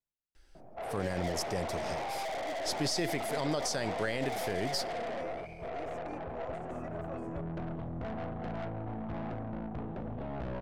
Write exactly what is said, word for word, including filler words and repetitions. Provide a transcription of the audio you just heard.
for an animal's dental health. Specific, I'm not saying branded foods.